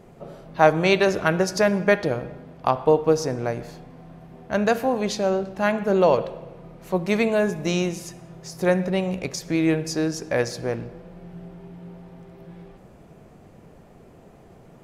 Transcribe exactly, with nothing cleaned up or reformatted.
have made us understand better our purpose in life. And therefore we shall thank the Lord for giving us these strengthening experiences as well.